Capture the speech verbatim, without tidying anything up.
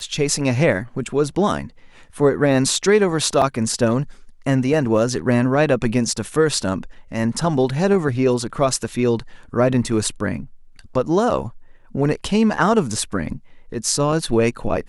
chasing a hare, which was blind, for it ran straight over stock and stone, and the end was it ran right up against a fir stump and tumbled head over heels across the field right into a spring. But lo, when it came out of the spring, it saw its way quite